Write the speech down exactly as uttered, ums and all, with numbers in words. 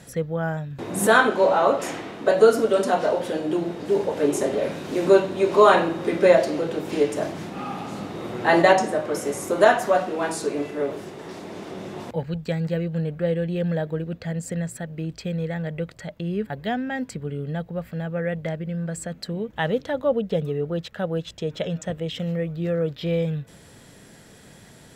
Some go out, but those who don't have the option do do open surgery. You go you go and prepare to go to theater, and that is a process. So that's what we want to improve. Obujjanjabi buno eddwaliro ly'e Mulago libutandise na Sabbiiti eno era nga Doctor Eve agamba nti buli lunaku bafuna abalwadde abiri mu basatu abeetaaga obujjanjabi obw'ekika bw'ekiti ekya intervention radiology.